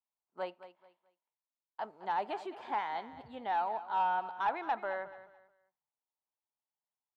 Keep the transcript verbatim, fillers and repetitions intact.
like, um, no, I guess you can, you know. Um, I remember